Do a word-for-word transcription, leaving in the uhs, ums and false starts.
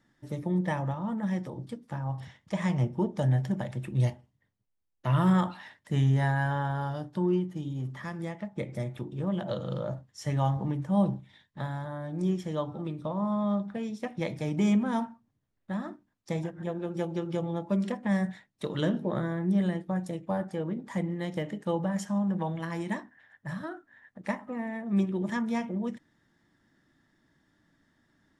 Cái phong trào đó nó hay tổ chức vào cái hai ngày cuối tuần là thứ bảy và chủ nhật đó. Thì à, tôi thì tham gia các giải chạy chủ yếu là ở Sài Gòn của mình thôi. À, như Sài Gòn của mình có cái các giải chạy đêm á không đó, chạy vòng vòng vòng vòng vòng vòng quanh các à, chỗ lớn của à, như là qua chạy qua chợ Bến Thành này, chạy tới cầu Ba Son rồi vòng lại vậy đó đó. Các à, mình cũng tham gia cũng vui.